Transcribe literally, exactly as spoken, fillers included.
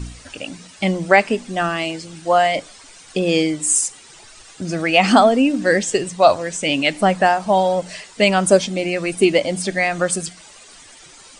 marketing and recognize what is the reality versus what we're seeing. It's like that whole thing on social media. We see the Instagram versus